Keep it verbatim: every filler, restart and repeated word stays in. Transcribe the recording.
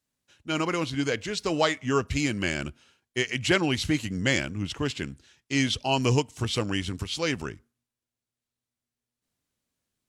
No, nobody wants to do that. Just the white European man, generally speaking, man who's Christian, is on the hook for some reason for slavery.